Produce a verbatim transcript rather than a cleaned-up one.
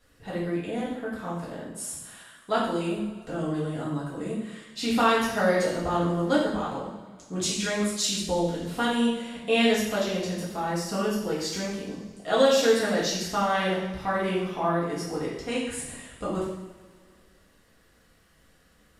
pedigree and her confidence. Luckily, though really unluckily, she finds courage at the bottom of a liquor bottle. When she drinks, she's bold and funny, and as pledging intensifies, so does Blake's drinking. Ella assures her that she's fine, partying hard is what it takes, but with